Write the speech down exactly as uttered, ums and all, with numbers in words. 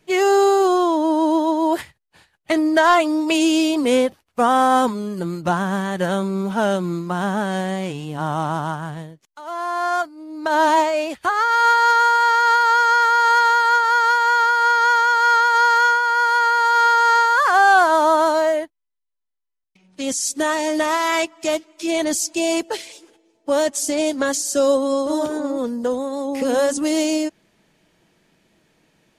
you, and I mean it from the bottom of my heart, of my heart. It's not like I can escape what's in my soul, no, 'cause we